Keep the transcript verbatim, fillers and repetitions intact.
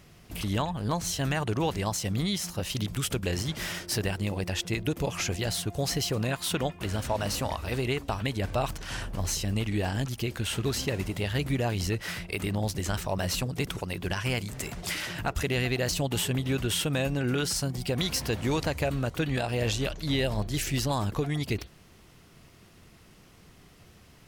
Client, l'ancien maire de Lourdes et ancien ministre, Philippe Douste-Blazy. Ce dernier aurait acheté deux Porsche via ce concessionnaire selon les informations révélées par Mediapart. L'ancien élu a indiqué que ce dossier avait été régularisé et dénonce des informations détournées de la réalité. Après les révélations de ce milieu de semaine, le syndicat mixte du Haut-Acam a tenu à réagir hier en diffusant un communiqué de